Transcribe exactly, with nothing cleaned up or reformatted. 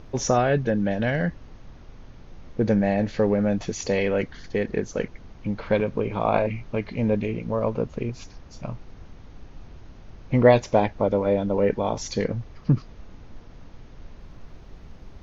side than men are. The demand for women to stay like fit is like incredibly high, like in the dating world at least. So congrats back by the way on the weight loss too.